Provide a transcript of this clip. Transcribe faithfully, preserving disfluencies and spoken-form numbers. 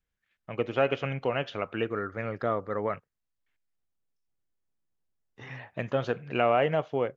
Aunque tú sabes que son inconexas las películas, al fin y al cabo, pero bueno. Entonces, la vaina fue